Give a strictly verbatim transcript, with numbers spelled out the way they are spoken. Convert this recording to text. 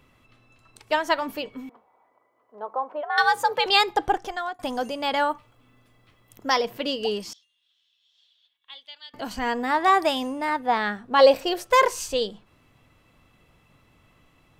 Vamos a confirmar. No confirmamos un pimiento porque no tengo dinero. Vale, frigis. O sea, nada de nada. Vale, hipster sí.